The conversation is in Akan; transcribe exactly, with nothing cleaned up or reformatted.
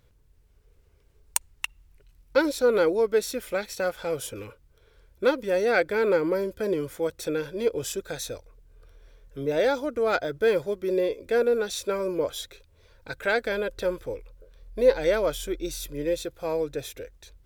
Ansa na wɔbɛsi Flagstaff House no, na beaeɛ a Ghana man mpanimfoɔ tena ne Osu Castle. Mbeaeɛ ahodoɔ a ɛbɛn hɔ bi ne Ghana National Mosque, Accra Ghana Temple ne Ayawaso East Municipal District.